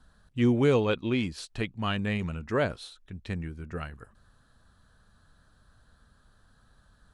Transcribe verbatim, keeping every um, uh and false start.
"You will at least take my name and address," continued the driver.